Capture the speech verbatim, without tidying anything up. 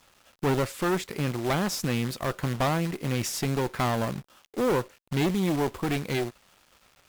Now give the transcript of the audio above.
where the first and last names are combined in a single column. Or maybe you were putting a